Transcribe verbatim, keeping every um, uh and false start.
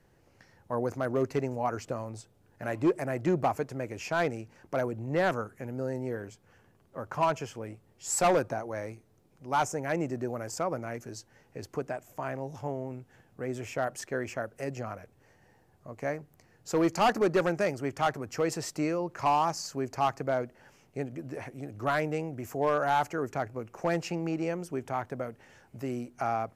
or with my rotating water stones. And I do, and I do buff it to make it shiny, but I would never in a million years, or consciously, sell it that way. The last thing I need to do when I sell the knife is, is put that final hone, razor sharp, scary sharp edge on it. Okay? So we've talked about different things. We've talked about choice of steel, costs. We've talked about you know, you know, grinding before or after. We've talked about quenching mediums. We've talked about the uh,